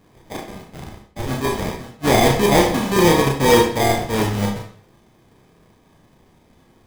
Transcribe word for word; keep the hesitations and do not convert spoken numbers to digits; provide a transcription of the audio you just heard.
Yeah, I think I think